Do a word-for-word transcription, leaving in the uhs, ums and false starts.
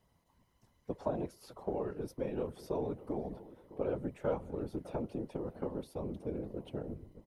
The planet's core is made of solid gold, but every traveler is attempting to recover some that didn't return.